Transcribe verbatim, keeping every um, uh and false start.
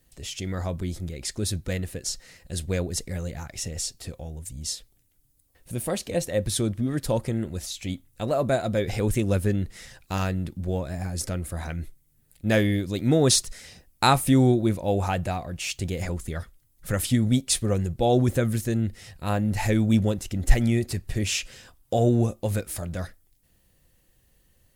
the Streamer Hub, where you can get exclusive benefits as well as early access to all of these. For the first guest episode, we were talking with Street a little bit about healthy living and what it has done for him. Now, like most, I feel we've all had that urge to get healthier. For a few weeks, we're on the ball with everything and how we want to continue to push all of it further.